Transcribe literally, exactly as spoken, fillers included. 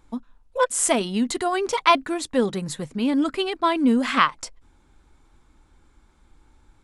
What say you to going to Edgar's Buildings with me and looking at my new hat?